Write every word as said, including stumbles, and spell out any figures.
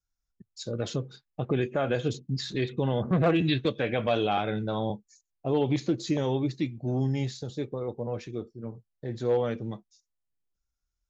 Cioè, adesso a quell'età adesso s- escono vanno in discoteca a ballare. andavamo- Avevo visto il cinema, avevo visto i Goonies, non so se lo conosci quel film, è giovane, ho detto, ma